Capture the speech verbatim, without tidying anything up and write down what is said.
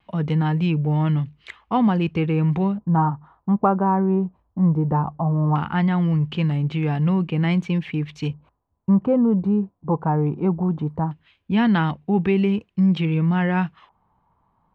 ọdịnala Igbo ọnụ. Ọ malitere mbụ na mpaghara ndịda ọwụwa anyanwụ nke Naịjirịa n'oge nineteen fifty. Nke n'ụdị bụkarị egwu jita ya na obere njirimara